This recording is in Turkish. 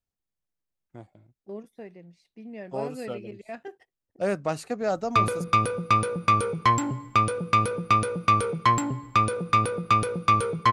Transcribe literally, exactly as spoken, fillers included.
Hı hı. Doğru söylemiş. Bilmiyorum, bana Doğru da öyle söylemiş. geliyor. Evet, başka bir adam olsa